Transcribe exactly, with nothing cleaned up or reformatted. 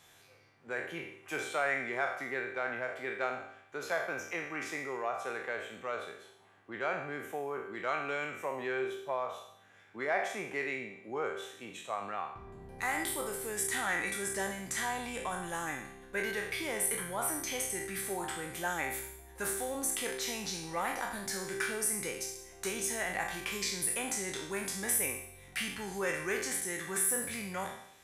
they keep just saying, you have to get it done, you have to get it done. This happens every single rights allocation process. We don't move forward, we don't learn from years past. We're actually getting worse each time round. And for the first time, it was done entirely online. But it appears it wasn't tested before it went live. The forms kept changing right up until the closing date. Data and applications entered went missing. People who had registered were simply not